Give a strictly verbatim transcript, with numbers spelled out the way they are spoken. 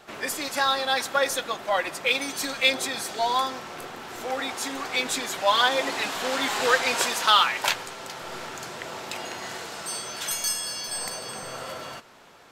This is the Italian Ice bicycle cart. It's eighty-two inches long, forty-two inches wide, and forty-four inches high.